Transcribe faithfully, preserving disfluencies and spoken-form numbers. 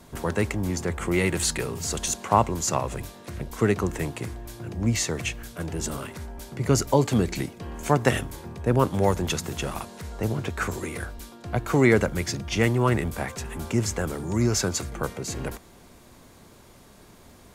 where they can use their creative skills such as problem solving and critical thinking and research and design. Because ultimately, for them, they want more than just a job. They want a career. A career that makes a genuine impact and gives them a real sense of purpose in their